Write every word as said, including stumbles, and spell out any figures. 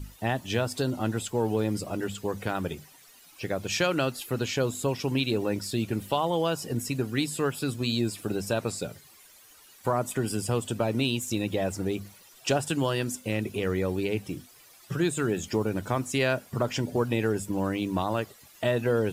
at Justin underscore Williams underscore comedy. Check out the show notes for the show's social media links so you can follow us and see the resources we used for this episode. Fraudsters is hosted by me, Sina Ghaznavi, Justin Williams, and Ariel Lieti. Producer is Jordan Aconcia. Production coordinator is Maureen Malik. Editor is